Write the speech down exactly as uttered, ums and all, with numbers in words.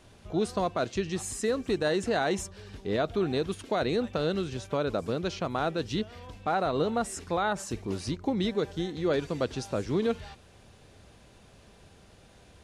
Custam a partir de cento e dez reais. É a turnê dos quarenta anos de história da banda, chamada de Paralamas Clássicos. E comigo aqui, e o Ayrton Batista Júnior.